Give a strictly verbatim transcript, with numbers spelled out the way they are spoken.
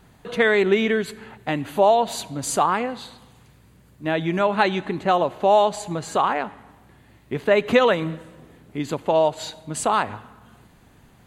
military leaders and false messiahs. Now, you know how you can tell a false messiah? If they kill him, he's a false messiah.